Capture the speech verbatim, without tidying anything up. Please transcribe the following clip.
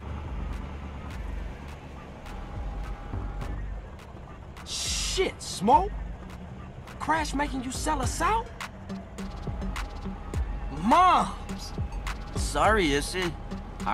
Shit, Smoke? Crash making you sell us out? Moms! Sorry, Issy.